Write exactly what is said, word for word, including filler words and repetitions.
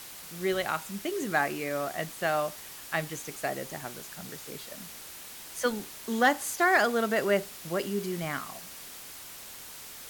really awesome things about you. And so I'm just excited to have this conversation. So let's start a little bit with what you do now.